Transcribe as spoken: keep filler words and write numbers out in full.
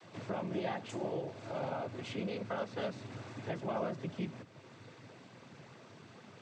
from the actual uh, machining process, as well as to keep